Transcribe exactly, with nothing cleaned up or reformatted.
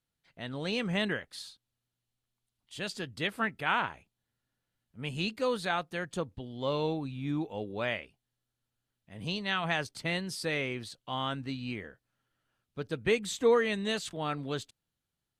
And Liam Hendriks, just a different guy. I mean, he goes out there to blow you away. And he now has ten saves on the year. But the big story in this one was